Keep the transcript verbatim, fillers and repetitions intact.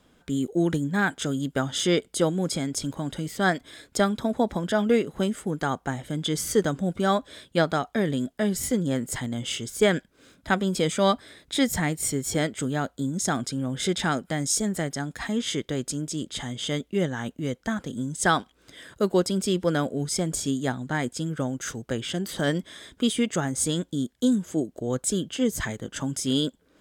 比乌林纳周一表示，就目前情况推算，将通货膨胀率恢复到 百分之四 的目标要到二零二四年才能实现。他并且说，制裁此前主要影响金融市场，但现在将开始对经济产生越来越大的影响。俄国经济不能无限期仰赖金融储备生存，必须转型以应付国际制裁的冲击。